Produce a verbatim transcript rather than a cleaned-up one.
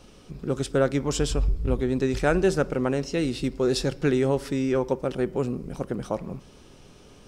Lo que espero aquí, pues eso, lo que bien te dije antes, la permanencia, y si puede ser playoff y o Copa del Rey, pues mejor que mejor, ¿no?